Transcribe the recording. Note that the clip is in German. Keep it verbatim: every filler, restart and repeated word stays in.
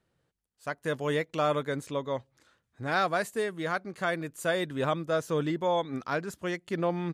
Sagt der Projektleiter ganz locker. Naja, weißt du, wir hatten keine Zeit. Wir haben da so lieber ein altes Projekt genommen,